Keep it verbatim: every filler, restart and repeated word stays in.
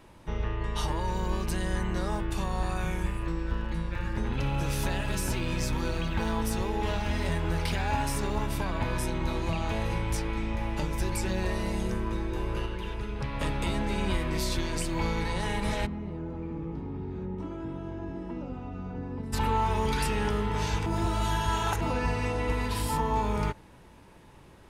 Holding apart, the fantasies will melt away, and the castle falls in the light of the day. And in the end it's just wood and hay. Scrolled in, wait for